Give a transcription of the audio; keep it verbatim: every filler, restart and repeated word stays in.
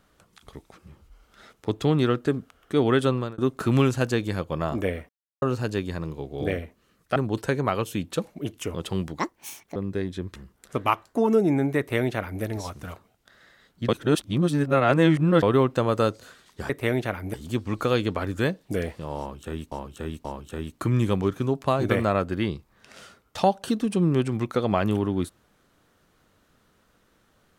그렇군요. 보통은 이럴 때 꽤 오래전만 해도 금을 사재기 하거나 네. 을 사재기 하는 거고 네. 다른 못하게 막을 수 있죠? 있죠. 어, 정부가. 그런데 이제 그래서 막고는 있는데 대응이 잘 안 되는 것 같더라고요. 그래서 이모지 난 안에 어려울 때마다 야, 대응이 잘 안 돼. 이게 물가가 이게 말이 돼? 네. 어, 야, 이, 어, 야, 이, 어, 야, 이 금리가 뭐 이렇게 높아? 이런 네. 나라들이 터키도 좀 요즘 물가가 많이 오르고 있.